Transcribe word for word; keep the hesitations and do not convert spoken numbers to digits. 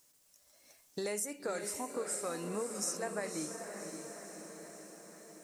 Les écoles francophones Maurice Lavallée